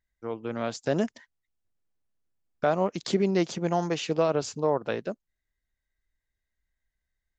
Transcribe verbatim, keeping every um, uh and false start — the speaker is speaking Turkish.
olduğu üniversitenin. Ben o iki bin ile iki bin on beş yılı arasında oradaydım.